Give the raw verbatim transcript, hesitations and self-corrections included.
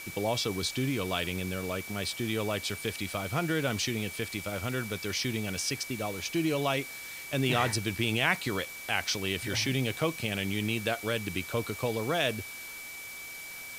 people also with studio lighting, and they're like, my studio lights are fifty-five hundred. I'm shooting at fifty-five hundred, but they're shooting on a sixty dollar studio light. And the odds of it being accurate, actually, if you're shooting a Coke can and you need that red to be Coca-Cola red,